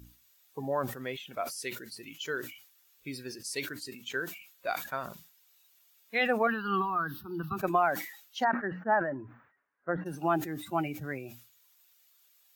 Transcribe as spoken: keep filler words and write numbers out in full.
For more information about Sacred City Church, please visit sacred city church dot com. Hear the word of the Lord from the book of Mark, chapter seven, verses one through twenty-three.